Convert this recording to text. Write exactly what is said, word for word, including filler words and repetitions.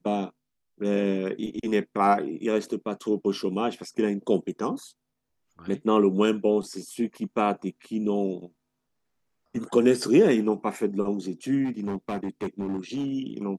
pas, euh, il, il n'est pas, il reste pas trop au chômage parce qu'il a une compétence. Ouais. Maintenant, le moins bon, c'est ceux qui partent et qui n'ont, ils ne connaissent rien, ils n'ont pas fait de longues études, ils n'ont pas de technologie, ils n'ont